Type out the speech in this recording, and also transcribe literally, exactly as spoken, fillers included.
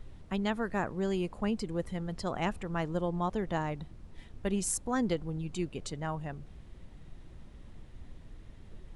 I never got really acquainted with him until after my little mother died, but he's splendid when you do get to know him.